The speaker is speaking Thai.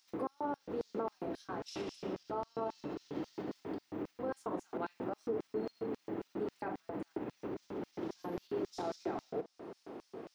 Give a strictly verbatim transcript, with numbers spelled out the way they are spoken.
ก็ดีหน่อยค่ะจริงๆก็เมื่อสองสามวันก็คือเพิ่งมีกลับมาจากอิตาลีแถว